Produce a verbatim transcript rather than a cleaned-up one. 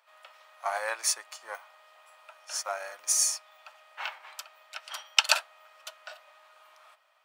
A hélice aqui, ó. Essa hélice.